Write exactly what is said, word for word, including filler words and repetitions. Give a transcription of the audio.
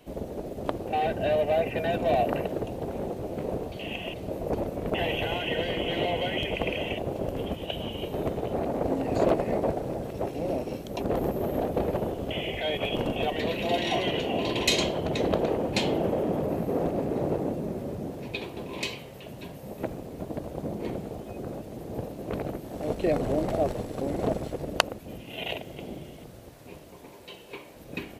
At elevation and lock. Okay, John, you ready to do elevation? Yes, I am. Okay, just tell me which way you're moving. Okay, I'm going up, going up.